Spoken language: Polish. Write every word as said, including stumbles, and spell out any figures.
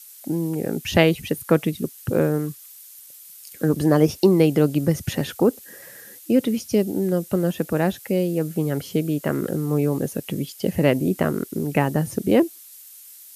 nie wiem, przejść, przeskoczyć lub, y, lub znaleźć innej drogi bez przeszkód. I oczywiście no, ponoszę porażkę i obwiniam siebie i tam mój umysł oczywiście, Freddy, tam gada sobie.